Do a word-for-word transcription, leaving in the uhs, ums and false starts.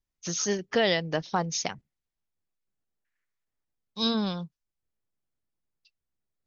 只是个人的幻想。嗯